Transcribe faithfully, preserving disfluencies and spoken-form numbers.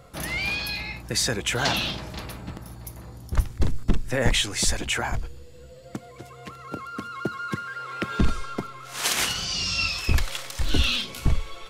They set a trap. They actually set a trap.